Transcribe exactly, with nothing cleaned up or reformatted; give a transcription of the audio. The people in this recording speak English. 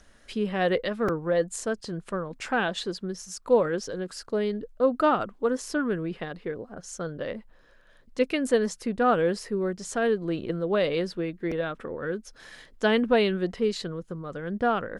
if he had ever read such infernal trash as Missus Gore's, and exclaimed, "Oh God, what a sermon we had here last Sunday." Dickens and his two daughters, who were decidedly in the way, as we agreed afterwards, dined by invitation with the mother and daughter.